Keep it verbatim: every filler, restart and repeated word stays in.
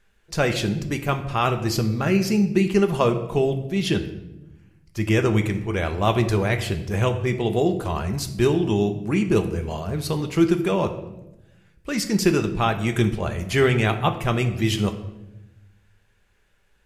To become part of this amazing beacon of hope called Vision. Together we can put our love into action to help people of all kinds build or rebuild their lives on the truth of God. Please consider the part you can play during our upcoming Vision.